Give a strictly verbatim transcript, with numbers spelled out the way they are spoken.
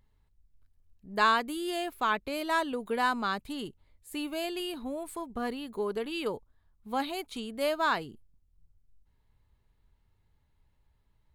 દાદીએ ફાટેલા લૂગડામાંથી, સીવેલી હૂંફભરી ગોદડીઓ, વહેંચી દેવાઈ.